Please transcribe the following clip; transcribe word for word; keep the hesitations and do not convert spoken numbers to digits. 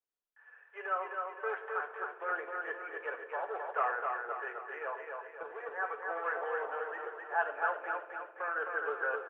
You know, the first time just learning to just even get a bubble started was a big deal. Because we didn't have a glory hole, and we just had a melting furnace. It was a